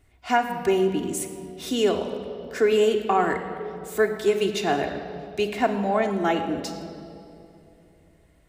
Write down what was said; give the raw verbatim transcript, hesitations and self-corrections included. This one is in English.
Have babies, heal, create art, forgive each other, become more enlightened.